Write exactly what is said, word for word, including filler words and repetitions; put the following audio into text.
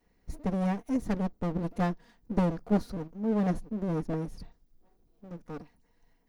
Maestría en Salud Pública del CUSUR. Muy buenos días, maestra. Doctora.